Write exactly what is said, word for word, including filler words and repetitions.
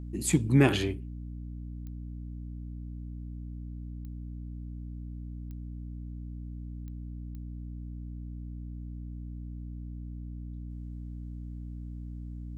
submergé.